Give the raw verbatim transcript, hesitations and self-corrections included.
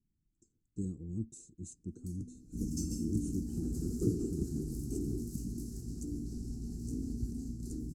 Der Ort ist bekannt für große Theaterstücke.